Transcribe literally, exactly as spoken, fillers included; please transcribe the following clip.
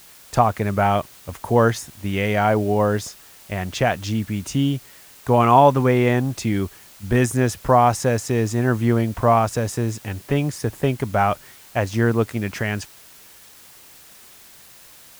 talking about, of course, the A I wars and ChatGPT, going all the way into business processes, interviewing processes, and things to think about as you're looking to transfer